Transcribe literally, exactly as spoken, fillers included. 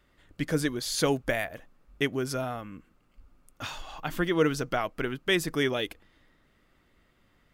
because it was so bad. It was, um, oh, I forget what it was about, but it was basically like,